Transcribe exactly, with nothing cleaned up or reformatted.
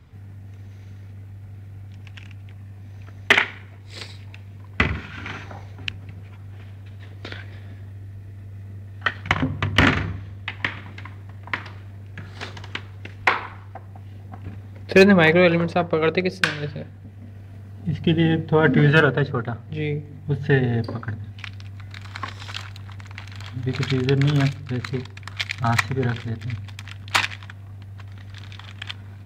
Sir micro elements आप पकड़ते किससे हैं वैसे? इसके लिए थोड़ा ट्वीजर होता है छोटा जी, उससे पकड़ते। अभी तो ट्वीजर नहीं है, वैसे हाथ से भी रख लेते हैं।